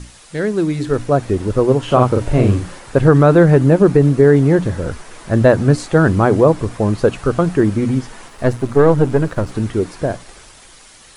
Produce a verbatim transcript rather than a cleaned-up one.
Mary Louise reflected with a little shock of pain that her mother had never been very near to her, and that Miss Stern might well perform such perfunctory duties as the girl had been accustomed to expect.